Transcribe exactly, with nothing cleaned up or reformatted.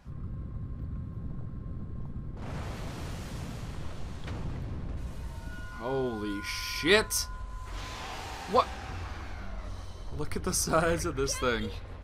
Holy shit! What? Look at the size of this thing.